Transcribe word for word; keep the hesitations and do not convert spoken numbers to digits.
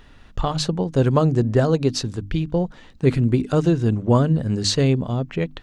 Possible that among the delegates of the people there can be other than one and the same object?